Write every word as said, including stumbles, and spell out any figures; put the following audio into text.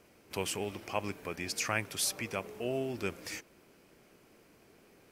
Also, all the public bodies trying to speed up all the